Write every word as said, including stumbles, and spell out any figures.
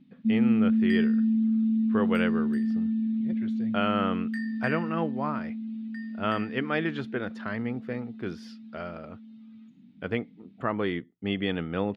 in the theater for whatever reason. Interesting. Um, I don't know why. Um, it might have just been a timing thing because uh, I think probably me being in military